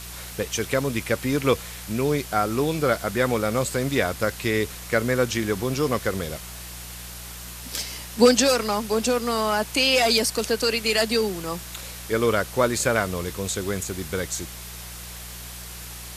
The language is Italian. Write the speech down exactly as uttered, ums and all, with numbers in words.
Beh, cerchiamo di capirlo. Noi a Londra abbiamo la nostra inviata che è Carmela Giglio. Buongiorno Carmela. Buongiorno, buongiorno a te e agli ascoltatori di Radio uno. E allora, quali saranno le conseguenze di Brexit?